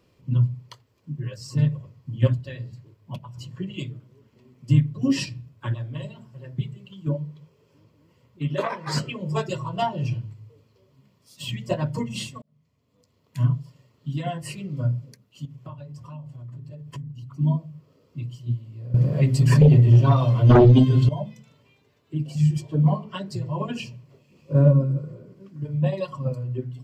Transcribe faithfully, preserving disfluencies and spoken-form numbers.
Non, de la Sèvre niortaise en particulier, des Bouches à la mer, à la baie d'Aiguillon. Et là aussi, on voit des ravages suite à la pollution. Hein, il y a un film qui paraîtra, enfin, peut-être publiquement, et qui euh, a été fait il y a déjà un an et demi, deux ans, et qui justement interroge euh, le maire de